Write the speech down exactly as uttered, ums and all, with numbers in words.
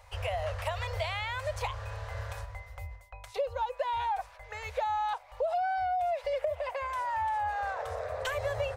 Coming down the track. She's right there! Mika! Woohoo! Yeah!